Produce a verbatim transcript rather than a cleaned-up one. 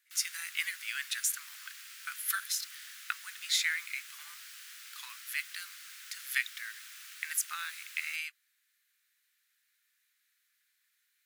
to that interview in just a moment, but first, I'm going to be sharing a poem called Victim to Victor, and it's by a